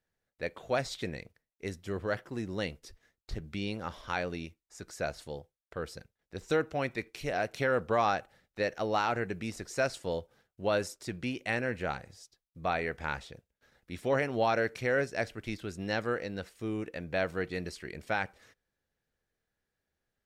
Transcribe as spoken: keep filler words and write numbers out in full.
that questioning is directly linked to being a highly successful person. The third point that Kara brought that allowed her to be successful was to be energized by your passion. Before Hidden Water, Kara's expertise was never in the food and beverage industry. In fact,